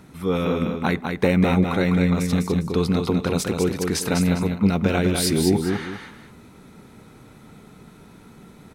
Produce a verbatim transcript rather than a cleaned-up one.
v, aj, aj téma Ukrajiny vlastne ako dosť na tom teraz tie politické strany ako naberajú silu.